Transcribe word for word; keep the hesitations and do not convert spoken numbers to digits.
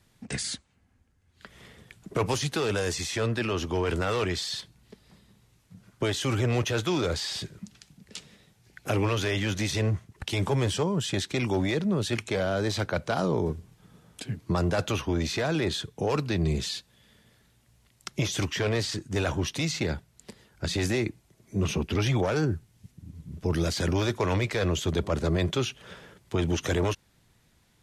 A propósito de la decisión de los gobernadores, pues surgen muchas dudas. Algunos de ellos dicen, ¿quién comenzó? Si es que el gobierno es el que ha desacatado sí. mandatos judiciales, órdenes, instrucciones de la justicia. Así es de, nosotros igual, por la salud económica de nuestros departamentos, pues buscaremos